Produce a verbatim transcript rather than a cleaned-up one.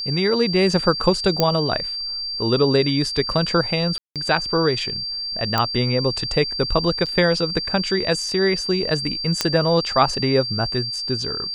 In the early days of her Costaguana life, the little lady used to clench her hands with exasperation at not being able to take the public affairs of the country as seriously as the incidental atrocity of methods deserved.